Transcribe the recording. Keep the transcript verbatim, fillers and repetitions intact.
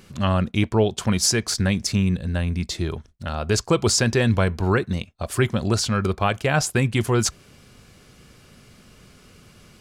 on April twenty-sixth, nineteen ninety-two. Uh, this clip was sent in by Brittany, a frequent listener to the podcast. Thank you for this